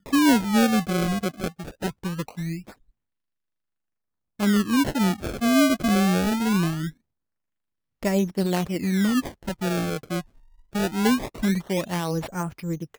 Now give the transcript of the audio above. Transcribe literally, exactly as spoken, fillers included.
He is really doing it with respect to the keys. And the infinite soon becoming widely known gave the latter immense popularity for at least twenty-four hours after it occurred.